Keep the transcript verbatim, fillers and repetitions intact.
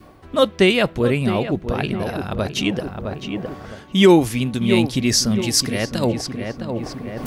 Notei-a, porém, Notei algo porém, pálida, algo abatida, abatida, e ouvindo minha inquirição discreta, discreta, discreta, discreta